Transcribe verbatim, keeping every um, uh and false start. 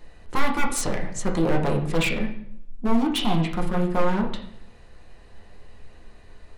"Back up, sir," said the urbane Fisher. "Will you change before you go out?"